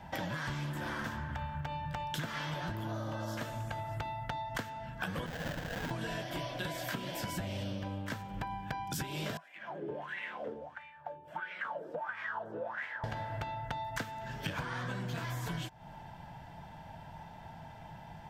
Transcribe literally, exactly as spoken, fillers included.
Wir haben Platz zum